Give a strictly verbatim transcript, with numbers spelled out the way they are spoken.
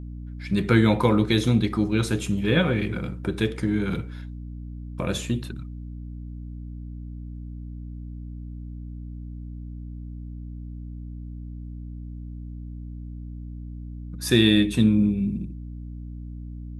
Je n'ai pas eu encore l'occasion de découvrir cet univers et euh, peut-être que euh, par la suite. C'est une